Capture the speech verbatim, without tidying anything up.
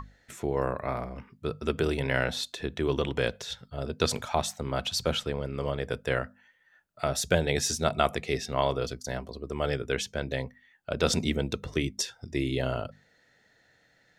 for uh, b- the billionaires to do a little bit uh, that doesn't cost them much, especially when the money that they're uh, spending, this is not, not the case in all of those examples, but the money that they're spending uh, doesn't even deplete the uh,